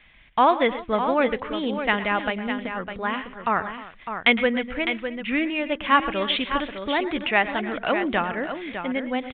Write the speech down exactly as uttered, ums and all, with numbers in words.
All this Blauvor the queen found out by means of her black arts, and when the prince drew near the capital, she put a splendid dress on her own daughter, and then went